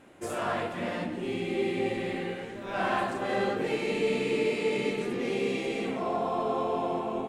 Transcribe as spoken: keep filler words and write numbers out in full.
I can hear that will lead me home.